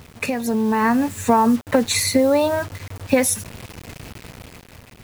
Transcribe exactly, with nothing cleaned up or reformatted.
keeps a man from pursuing his